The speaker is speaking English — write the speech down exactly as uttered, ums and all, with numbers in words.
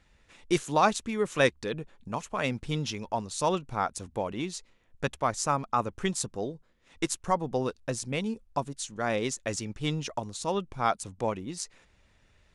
If light be reflected not by impinging on the solid parts of bodies, but by some other principle, it's probable that as many of its rays as impinge on the solid parts of bodies